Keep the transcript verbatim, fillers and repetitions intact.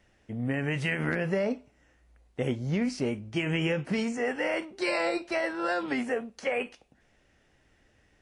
Remember your birthday? That you should give me a piece of that cake. I love me some cake.